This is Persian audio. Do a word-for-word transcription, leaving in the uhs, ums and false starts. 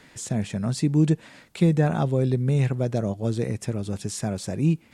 سرشناسی بود که در اوایل مهر و در آغاز اعتراضات سراسری